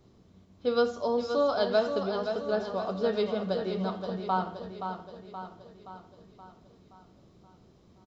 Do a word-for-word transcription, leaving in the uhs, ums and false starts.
He was also advised to be hospitalized for observation but did not comply.